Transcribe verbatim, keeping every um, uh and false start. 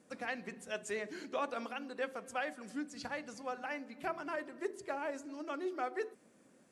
keinen Witz erzählen. Dort am Rande der Verzweiflung fühlt sich Heide so allein. Wie kann man Heide Witzke heißen und noch nicht mal Witz?